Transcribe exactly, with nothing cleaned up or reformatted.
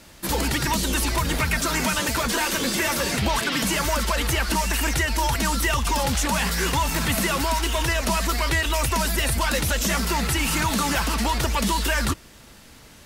Ведь вот до сих пор не прокачал ебаными квадратами звезды. Бог на беде, мой паритет, рот их вертеть, плох не удел, клоун ЧВ. Ловко пиздел, мол, не по мне батлы, поверь, но снова здесь валит. Зачем тут тихий угол, я будто под утро.